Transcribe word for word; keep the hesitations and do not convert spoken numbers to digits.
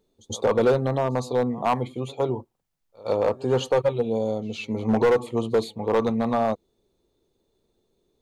مستقبليا ان انا مثلا اعمل فلوس حلوه. آه، ابتدي اشتغل، آه، مش مش مجرد فلوس بس، مجرد ان انا